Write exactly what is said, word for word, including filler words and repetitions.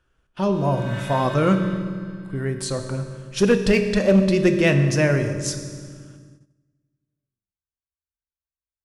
"How long, Father," queried Sorka, "should it take to empty the Gens areas?"